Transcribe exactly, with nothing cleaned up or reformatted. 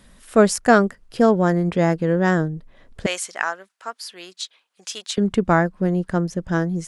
For skunk, kill one and drag it around. Place it out of pup's reach and teach him to bark when he comes upon his